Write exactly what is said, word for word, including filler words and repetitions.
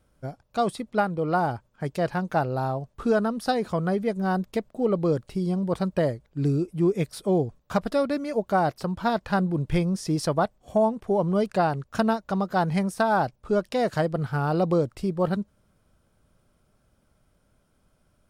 เก้าสิบล้านดอลลาร์ให้แก่ทางการลาวเพื่อนำใช้เข้าในเวียกงานเก็บกู้ระเบิดที่ยังบ่ทันแตกหรือ ยู เอ็กซ์ โอ ข้าพเจ้าได้มีโอกาสสัมภาษณ์ท่านบุญเพ็งศรีสวัสดิ์รองผู้อำนวยการคณะกรรมการแห่งชาติเพื่อแก้ไขปัญหาระเบิดที่บ่ทัน